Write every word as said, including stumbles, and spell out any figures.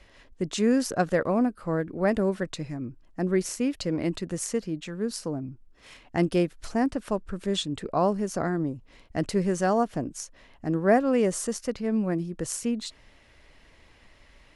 The Jews of their own accord went over to him, and received him into the city Jerusalem, and gave plentiful provision to all his army, and to his elephants, and readily assisted him when he besieged